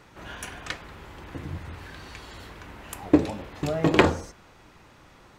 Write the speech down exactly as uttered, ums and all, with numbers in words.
Hold on the place.